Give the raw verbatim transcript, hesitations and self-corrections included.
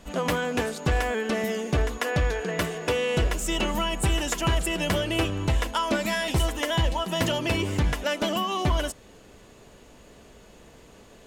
no man necessarily. Yeah, see the right, see the stride, see the money. Oh my God, just the hype, one page on me, like the whole.